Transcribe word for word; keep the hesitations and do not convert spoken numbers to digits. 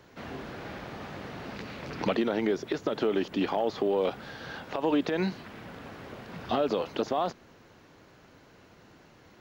Martina Hingis ist natürlich die haushohe Favoritin. Also, das war's.